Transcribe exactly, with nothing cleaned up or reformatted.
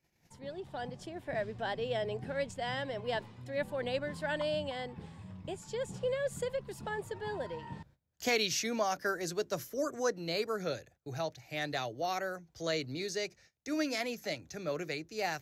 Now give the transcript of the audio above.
It's really fun to cheer for everybody and encourage them, and we have three or four neighbors running, and it's just, you know, civic responsibility. Katie Schumacher is with the Fort Wood neighborhood, who helped hand out water, played music, doing anything to motivate the athletes.